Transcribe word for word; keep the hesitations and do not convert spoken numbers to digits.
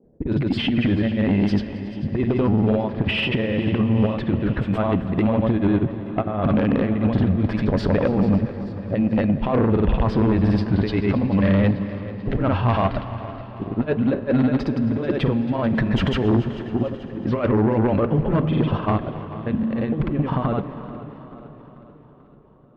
Because stupid is they don't want to share, they don't want to confide, they want to um, and, and they want to do things on their own. And and part of the puzzle is to say, come on, man, open a heart. Let, let, let, let your mind control what is right or wrong, but open up your heart and, and open your heart